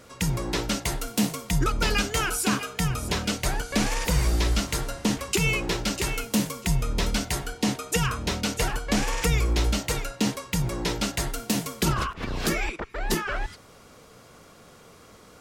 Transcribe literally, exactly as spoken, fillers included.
Los de la NASA. King, King, da, da, di, di, da, di, da.